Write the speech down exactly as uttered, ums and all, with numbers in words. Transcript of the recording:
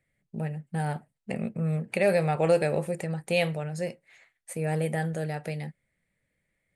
Bueno, nada, em, mm, creo que me acuerdo que vos fuiste más tiempo, no sé si vale tanto la pena.